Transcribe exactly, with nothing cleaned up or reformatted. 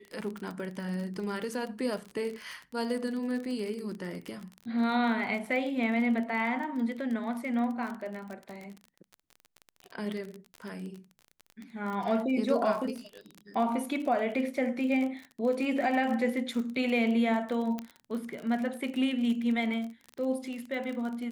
रुकना पड़ता है। तुम्हारे साथ भी हफ्ते वाले दिनों में भी यही होता है क्या? हाँ ऐसा ही है, मैंने बताया ना, मुझे तो नौ से नौ काम करना पड़ता है। अरे भाई, हाँ और फिर ये जो तो काफी ऑफिस गरम है। ऑफिस की पॉलिटिक्स चलती है वो चीज अलग। जैसे छुट्टी ले लिया तो उस मतलब सिक लीव ली थी मैंने, तो उस चीज पे अभी बहुत चीज